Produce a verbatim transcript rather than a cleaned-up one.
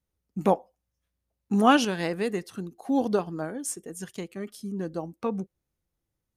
Bon, moi, je rêvais d'être une court dormeuse, c'est-à-dire quelqu'un qui ne dorme pas beaucoup.